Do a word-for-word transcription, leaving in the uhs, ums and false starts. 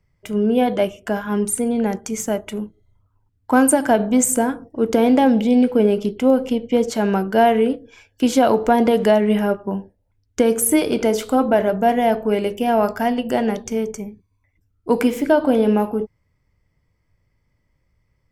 tumia dakika hamsini na tisa tu. Kwanza kabisa, utaenda mjini kwenye kituo kipya cha magari, kisha upande gari hapo. Teksi itachukua barabara ya kuelekea Wakaliga na Tete. Ukifika kwenye makutano